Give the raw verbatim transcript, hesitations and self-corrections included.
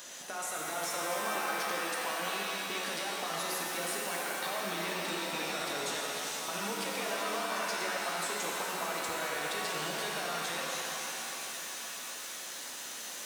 Sardar Sarovar large storage पानी एक हजार पाँच सौ सत्यासी पॉइंट अठावन मिलियन क्यूबिक मीटर થયું છે અને મુખ્ય કેનાલમાં પાંચ હજાર પાંચસો ચોપન પાણી છોડાઈ રહ્યું છે, જેનું મુખ્ય કારણ છે